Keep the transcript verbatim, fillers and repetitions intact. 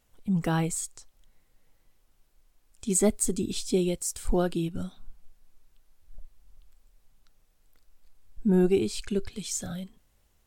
im Geist. Die Sätze, die ich dir jetzt vorgebe. Möge ich glücklich sein.